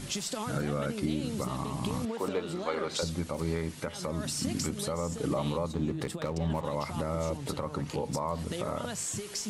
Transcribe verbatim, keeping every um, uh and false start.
ايوه اكيد، مع كل الفيروسات دي طبيعي بتحصل بسبب الامراض اللي بتتكون مره واحده بتتراكم فوق بعض. ف